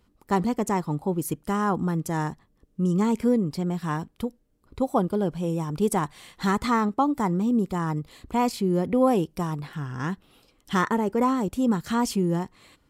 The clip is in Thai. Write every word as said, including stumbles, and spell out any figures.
การแพร่กระจายของโควิด สิบเก้า มันจะมีง่ายขึ้นใช่ไหมคะทุกทุกคนก็เลยพยายามที่จะหาทางป้องกันไม่ให้มีการแพร่เชื้อด้วยการหาหาอะไรก็ได้ที่มาฆ่าเชื้อ